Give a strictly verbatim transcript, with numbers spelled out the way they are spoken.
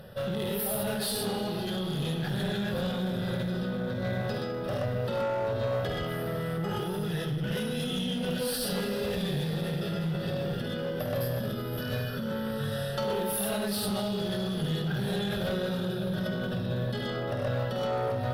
If I saw you in heaven, would it mean the same? If I saw you